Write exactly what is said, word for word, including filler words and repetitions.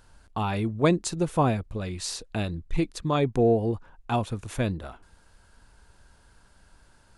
I went to the fireplace and picked my ball out of the fender.